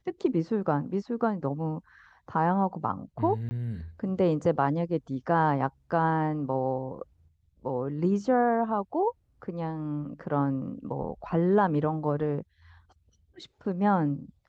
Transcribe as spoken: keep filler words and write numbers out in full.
특히 미술관. 미술관이 너무 다양하고 많고 음. 근데 인제 만약에 네가 약간 뭐 뭐 리저하고 그냥 그런 뭐 관람 이런 거를 하고 싶으면